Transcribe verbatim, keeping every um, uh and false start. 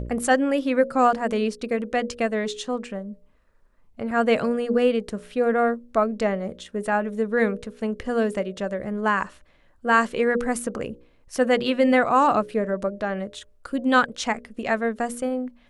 And suddenly he recalled how they used to go to bed together as children, and how they only waited till Fyodor Bogdanich was out of the room to fling pillows at each other and laugh, laugh irrepressibly, so that even their awe of Fyodor Bogdanich could not check the effervescing,